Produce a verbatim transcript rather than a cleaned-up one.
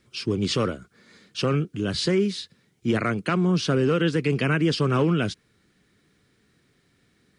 su emisora. Son las seis y arrancamos sabedores de que en Canarias son aún las...